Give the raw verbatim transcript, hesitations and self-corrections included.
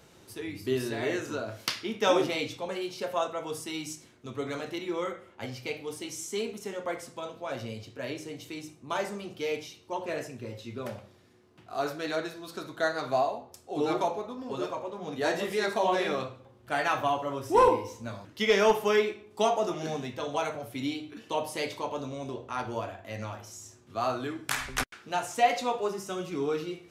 Isso, beleza? Certo. Então, uh. gente, como a gente tinha falado pra vocês no programa anterior, a gente quer que vocês sempre estejam participando com a gente. Pra isso, a gente fez mais uma enquete. Qual que era essa enquete, Digão? As melhores músicas do Carnaval ou, ou da Copa do Mundo. Ou da Copa do Mundo. E então, adivinha qual ganhou? Carnaval pra vocês. Uh! Não. O que ganhou foi Copa do Mundo. Então, bora conferir. Top sete Copa do Mundo agora. É nóis. Valeu! Na sétima posição de hoje,